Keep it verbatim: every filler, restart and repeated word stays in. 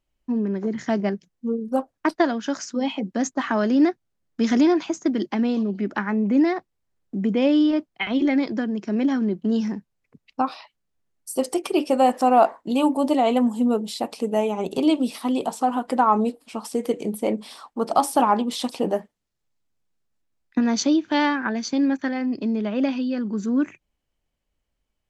من غير خجل. بالظبط. حتى لو شخص واحد بس حوالينا بيخلينا نحس بالأمان، وبيبقى عندنا بداية عيلة نقدر نكملها ونبنيها. صح. بس تفتكري كده يا ترى ليه وجود العيلة مهمة بالشكل ده؟ يعني ايه اللي بيخلي أثرها كده عميق في شخصية الإنسان وتأثر عليه بالشكل ده؟ أنا شايفة علشان مثلا إن العيلة هي الجذور